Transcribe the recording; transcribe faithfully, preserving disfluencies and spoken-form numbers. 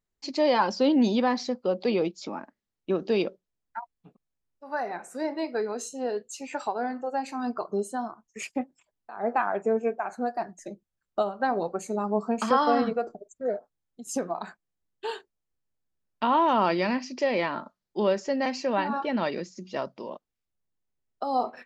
是这样，所以你一般是和队友一起玩，有队友。对呀，所以那个游戏其实好多人都在上面搞对象，就是打着打着就是打出了感情。呃，但我不是啦，我很是和一啊个同事一起玩儿。哦，原来是这样。我现在是对啊，玩电脑游戏比较多。哦，